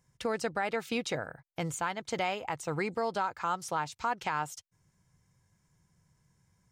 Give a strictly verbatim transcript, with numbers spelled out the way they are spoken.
towards a brighter future and sign up today at Cerebral dot com slash podcast.